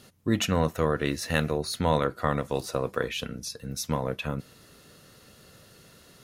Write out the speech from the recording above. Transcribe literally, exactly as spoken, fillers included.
Regional authorities handle smaller carnival celebrations in smaller towns.